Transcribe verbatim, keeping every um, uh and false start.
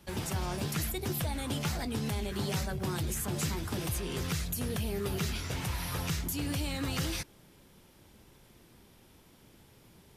Darling, twisted insanity, all in humanity. All I want is some tranquility. Do you hear me? Do you hear me?